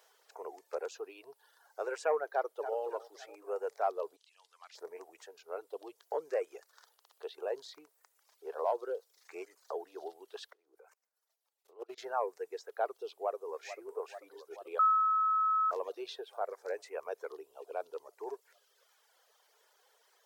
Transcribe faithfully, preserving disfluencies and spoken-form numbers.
conegut per a Sorin, adreçà una carta molt efusiva datada el vint-i-nou de març de mil vuit-cents noranta-vuit, on deia que Silenci era l'obra que ell hauria volgut escriure. L'original d'aquesta carta es guarda a l'arxiu dels fills d'Adrià. A la mateixa es fa referència a Maeterlinck, el gran dramaturg,